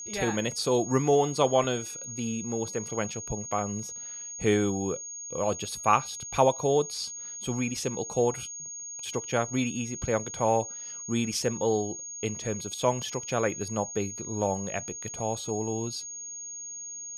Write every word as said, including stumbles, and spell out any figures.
two yeah. minutes. So Ramones are one of the most influential punk bands who are just fast power chords. So really simple chord structure, really easy to play on guitar, really simple in terms of song structure. Like there's not big, long, epic guitar solos.